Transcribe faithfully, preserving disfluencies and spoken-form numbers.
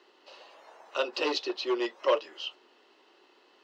and taste its unique produce.